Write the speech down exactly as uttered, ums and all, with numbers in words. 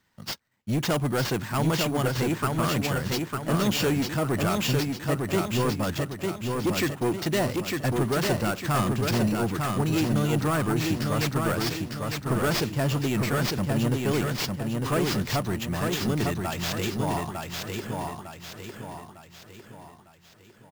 You tell Progressive how much you want to pay for car insurance, and they'll show you coverage options that fit your budget. Get your quote today at Progressive dot com to join the over twenty-eight million drivers who trust Progressive. Progressive Casualty Insurance Company and Affiliates. Price and coverage match limited by state law.